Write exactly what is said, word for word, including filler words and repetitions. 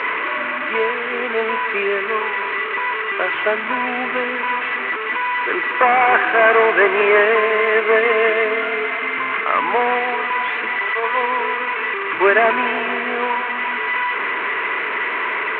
Y en el cielo pasan nubes, el pájaro de nieve. Amor, si tu dolor fuera mío,